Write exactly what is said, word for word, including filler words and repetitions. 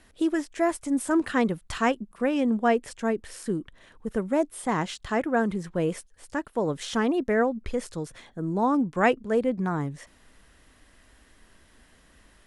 He was dressed in some kind of tight gray and white striped suit, with a red sash tied around his waist, stuck full of shiny-barreled pistols and long, bright-bladed knives.